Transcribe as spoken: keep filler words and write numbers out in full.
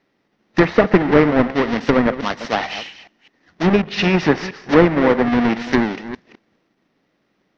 There's something way more important than filling up my flesh. We need Jesus way more than we need food.